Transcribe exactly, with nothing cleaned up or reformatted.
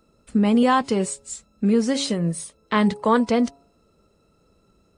Many artists, musicians, and content